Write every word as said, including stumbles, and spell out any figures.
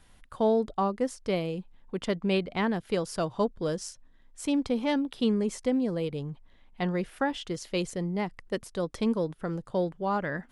cold August day, which had made Anna feel so hopeless, seemed to him keenly stimulating, and refreshed his face and neck that still tingled from the cold water.